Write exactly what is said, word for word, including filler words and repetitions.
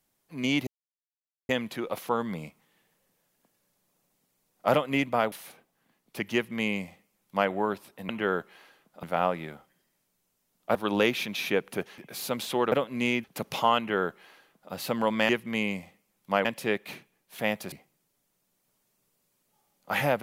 need him to affirm me. I don't need my wife to give me my worth and under value. I have a relationship to some sort of, I don't need to ponder uh, some romantic, give me my romantic fantasy. I have